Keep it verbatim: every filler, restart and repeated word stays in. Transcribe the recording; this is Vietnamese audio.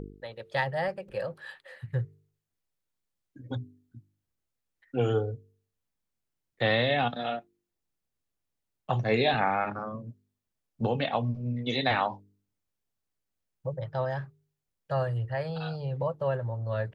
Này đẹp trai thế cái kiểu. Ừ. Thế ờ, ông thấy hả, bố mẹ ông như thế nào? Bố mẹ tôi á? Tôi thì thấy bố tôi là một người